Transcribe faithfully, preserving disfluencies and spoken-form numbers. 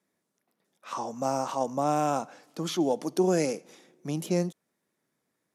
好嘛好嘛，都是我不对，明天